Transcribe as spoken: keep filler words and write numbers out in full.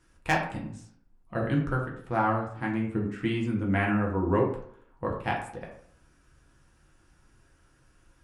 Catkins are imperfect flowers hanging from trees in the manner of a rope or cat's tail.